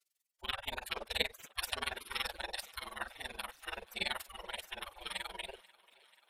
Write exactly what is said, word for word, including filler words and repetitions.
Infiltrates Yosemite has been discovered in the frontier formation of Wyoming.